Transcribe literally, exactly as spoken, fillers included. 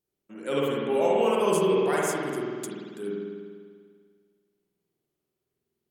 I mean, elephant, but on one of those little bicycles to, to, to